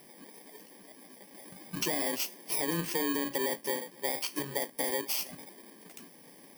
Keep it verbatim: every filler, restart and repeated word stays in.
Jazz, having filled out the letter, writes the letters